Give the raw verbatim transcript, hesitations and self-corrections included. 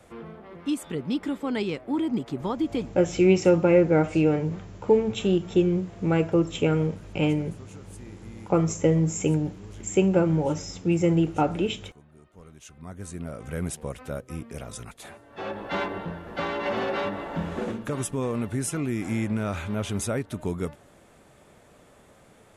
Ispred mikrofona je urednik i voditelj. A series of biography on Kum Chee Kin, Michael Chiang and Constance Sing Singham was recently published. Porodičnog magazina Vreme sporta i razonode. Kako smo napisali i na našem sajtu koga